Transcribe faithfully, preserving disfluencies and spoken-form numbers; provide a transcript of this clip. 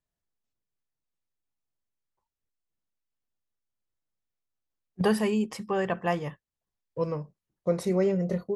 Entonces ahí sí puedo ir a playa, ¿o no? Cuando si voy en entre julio